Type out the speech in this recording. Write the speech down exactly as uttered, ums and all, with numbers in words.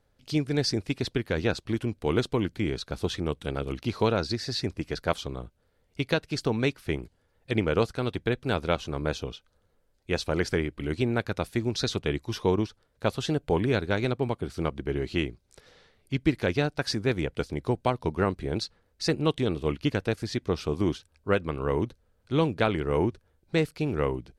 Οι κίνδυνες συνθήκες πυρκαγιάς πλήττουν πολλές πολιτείες, καθώς η νοτιοανατολική χώρα ζει σε συνθήκες καύσωνα. Οι κάτοικοι στο Makefield ενημερώθηκαν ότι πρέπει να δράσουν αμέσως. Η ασφαλέστερη επιλογή είναι να καταφύγουν σε εσωτερικούς χώρους, καθώς είναι πολύ αργά για να απομακρυνθούν από την περιοχή. Η πυρκαγιά ταξιδεύει από το εθνικό πάρκο Grampians σε νότιο-ανατολική κατεύθυνση προς οδούς Redmond Road, Long Gully Road, Mafeking Road.